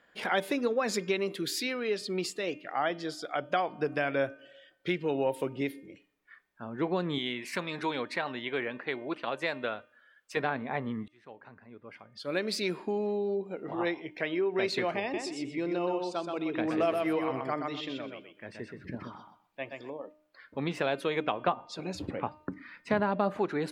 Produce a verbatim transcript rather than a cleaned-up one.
I think once I get into serious mistake, I just adopt that uh, people will forgive me. 啊，如果你生命中有这样的一个人，可以无条件的接纳你、爱你，你举手，我看看有多少人。So let me see who ra- can you raise your hands if you know somebody who loves you unconditionally. 感谢主，真好。Thank the Lord. 我们一起来做一个祷告。So let's pray. 好，亲爱的阿爸父主耶稣。